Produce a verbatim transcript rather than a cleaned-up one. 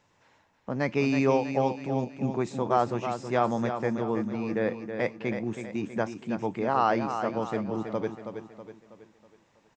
Non è che io o tu in questo caso ci stiamo mettendo col dire eh, che gusti da schifo che hai, sta cosa è brutta per